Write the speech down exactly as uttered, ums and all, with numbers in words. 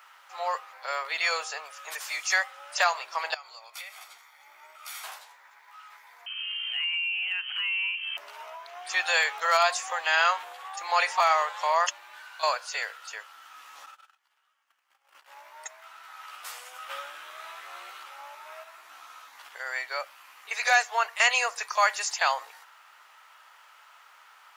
more uh, videos in, in the future, tell me, comment down below, okay? To the garage for now, to modify our car. Oh, it's here, it's here. There we go. If you guys want any of the car, just tell me.